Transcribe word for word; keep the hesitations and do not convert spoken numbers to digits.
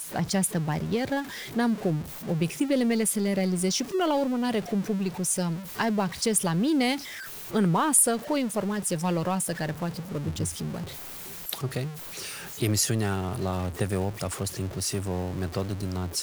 această barieră, n-am cum obiectivele mele să le realizez și până la urmă n-are cum publicul să aibă acces la mine în masă cu o informație valoroasă care poate produce schimbări. Ok. Emisiunea la T V opt a fost inclusiv o metodă din a-ți